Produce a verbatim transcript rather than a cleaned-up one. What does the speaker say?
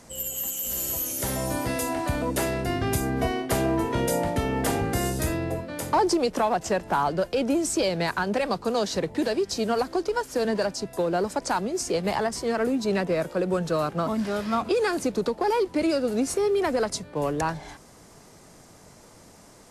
Oggi mi trovo a Certaldo ed insieme andremo a conoscere più da vicino la coltivazione della cipolla. Lo facciamo insieme alla signora Luigina D'Ercole. Buongiorno. Buongiorno. Innanzitutto, qual è il periodo di semina della cipolla?